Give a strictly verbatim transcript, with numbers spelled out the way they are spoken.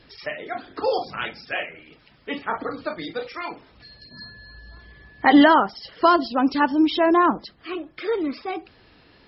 Say? Of course I say. It happens to be the truth. At last, Father's rung to have them shown out. Thank goodness, they're